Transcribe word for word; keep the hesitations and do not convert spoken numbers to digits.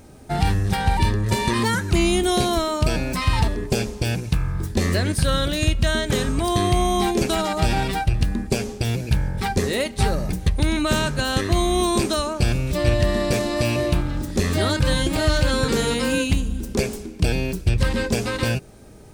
Cammino tan solita en el mundo, hecho un vagabundo, no tengo dónde ir.